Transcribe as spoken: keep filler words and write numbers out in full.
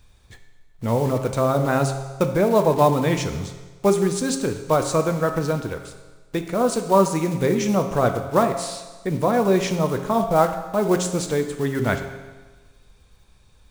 known at the time as the Bill of Abominations, was resisted by Southern representatives because it was the invasion of private rights in violation of the compact by which the states were united.